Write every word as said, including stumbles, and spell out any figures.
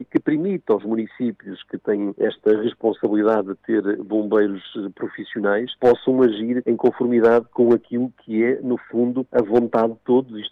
e que permite aos municípios que têm esta responsabilidade de ter bombeiros profissionais possam agir em conformidade com aquilo que é, no fundo, a vontade de todos.